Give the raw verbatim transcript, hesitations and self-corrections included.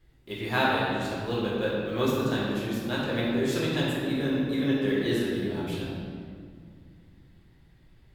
If you have it, you just have a little bit, but but most of the time you choose not to. I mean, there's so many times that even even if there is a video option